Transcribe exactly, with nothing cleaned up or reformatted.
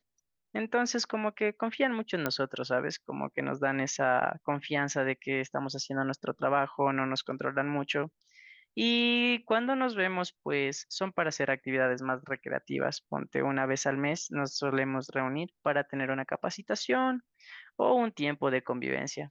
Entonces, como que confían mucho en nosotros, ¿sabes? Como que nos dan esa confianza de que estamos haciendo nuestro trabajo, no nos controlan mucho. Y cuando nos vemos, pues son para hacer actividades más recreativas. Ponte una vez al mes, nos solemos reunir para tener una capacitación o un tiempo de convivencia.